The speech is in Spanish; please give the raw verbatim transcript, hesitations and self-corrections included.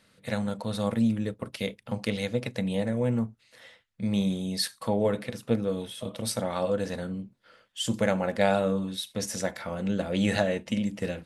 Era una cosa horrible porque aunque el jefe que tenía era bueno, mis coworkers, pues los otros trabajadores eran súper amargados, pues te sacaban la vida de ti literal.